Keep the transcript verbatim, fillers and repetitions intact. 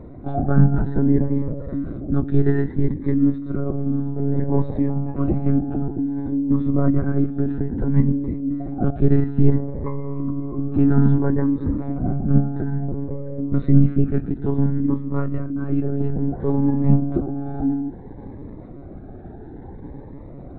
van a salir bien. No quiere decir que nuestro negocio, por ejemplo, nos vaya a ir perfectamente. No quiere decir que no nos vayamos a ir. No significa que todo nos vaya a ir bien en todo momento.